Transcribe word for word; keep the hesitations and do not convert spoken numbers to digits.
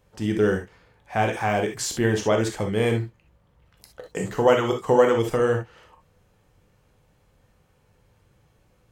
either had had experienced writers come in and co-write it with, co-write it with her,